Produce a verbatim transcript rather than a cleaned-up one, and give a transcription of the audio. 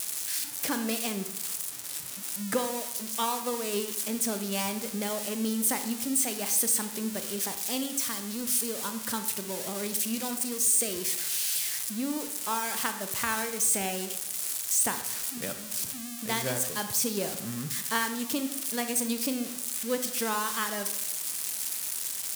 commit and go all the way until the end. No, it means that you can say yes to something, but if at any time you feel uncomfortable or if you don't feel safe, you are have the power to say stop. Yep. That exactly. is up to you. Mm-hmm. Um, you can, like I said, you can withdraw out of